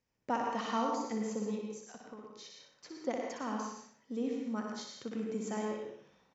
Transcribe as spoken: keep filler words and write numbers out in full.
But the house and Summit's approach to that task leave much to be desired.